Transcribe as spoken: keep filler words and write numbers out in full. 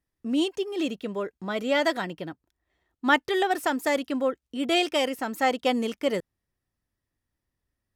മീറ്റിങ്ങിൽ ഇരിക്കുമ്പോൾ മര്യാദ കാണിക്കണം. മറ്റുള്ളവർ സംസാരിക്കുമ്പോൾ ഇടയിൽ കയറി സംസാരിക്കാൻ നിൽക്കരുത്.